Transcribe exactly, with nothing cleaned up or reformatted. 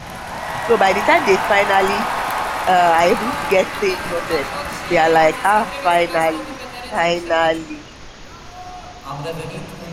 So by the time they finally uh, are able to get to eight hundred, they are like, ah, finally, finally.